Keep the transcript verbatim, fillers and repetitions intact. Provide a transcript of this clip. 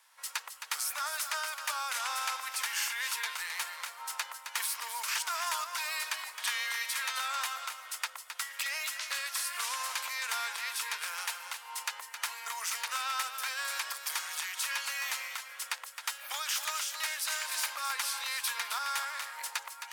Знаю, знаю, пора быть решительной, и вслух, что ты удивительна. Кинь эти строки родителя, нужен ответ утвердительный. Больше тоже нельзя без пояснительной.